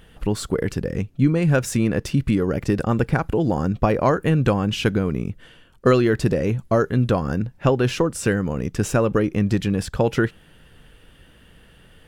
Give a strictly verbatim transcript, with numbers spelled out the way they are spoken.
Capitol Square today, you may have seen a teepee erected on the Capitol lawn by Art and Dawn Shagoni. Earlier today, Art and Dawn held a short ceremony to celebrate Indigenous culture